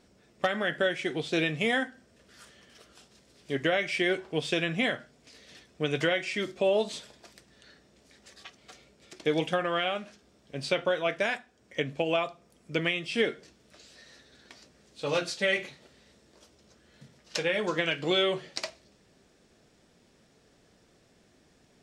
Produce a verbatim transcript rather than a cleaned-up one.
Primary parachute will sit in here. Your drag chute will sit in here. When the drag chute pulls, it will turn around and separate like that and pull out the main chute. So let's take, today we're going to glue